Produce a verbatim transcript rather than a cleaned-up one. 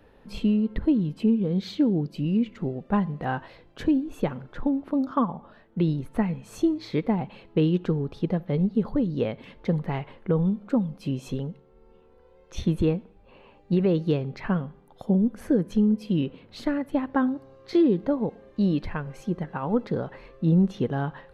区退役军人事务局主办的“吹响冲锋号，礼赞新时代”为主题的文艺汇演正在隆重举行。期间，一位演唱红色京剧《沙家浜智斗》一场戏的老者引起了